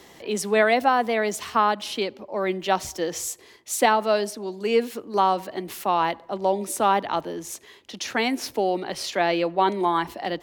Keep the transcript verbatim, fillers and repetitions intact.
is wherever there is hardship or injustice, Salvos will live, love and fight alongside others to transform Australia one life at a